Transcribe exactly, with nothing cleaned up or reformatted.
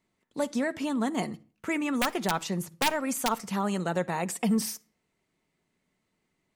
Like European linen, premium luggage options, buttery soft Italian leather bags, and